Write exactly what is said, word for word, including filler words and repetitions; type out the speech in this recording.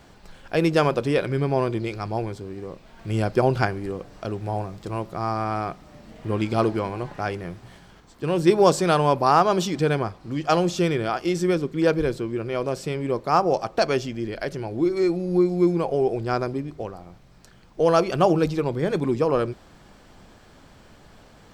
အဲ့ဒီကြမှာတတိယအမေမမောင်းတဲ့ဒီနေ့ငါမောင်းမယ်ဆိုပြီးတော့နေရာပြောင်းထိုင်ပြီးတော့အဲ့လိုမောင်းတာကျွန်တော်ကားလော်လီကားလို့ပြောမှာနော်ဒါကြီးနေကျွန်တော်ဈေးပေါ်ဆင်းလာတော့ဘာမှမရှိဘူးထဲထဲမှာလူအလုံးရှင်းနေတယ်အေးဆေးပဲဆို clear ဖြစ်တယ်ဆိုပြီးတော့နှစ်ယောက်သားဆင်းပြီးတော့ကားပေါ်အတက်ပဲရှိသေးတယ်အဲ့ချိန်မှာဝေးဝေးဝေးဝေးတော့အော်ညာတန်ပြီးအော်လာအော်လာပြီးအနောက်ကိုလှည့်ကြည့်တော့ဘယ်ကနေဘလို့ရောက်လာလဲ